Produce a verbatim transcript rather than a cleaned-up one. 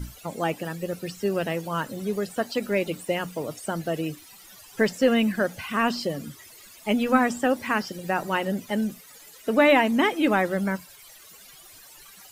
don't like, and I'm going to pursue what I want. And you were such a great example of somebody pursuing her passion. And you are so passionate about wine. And, and the way I met you, I remember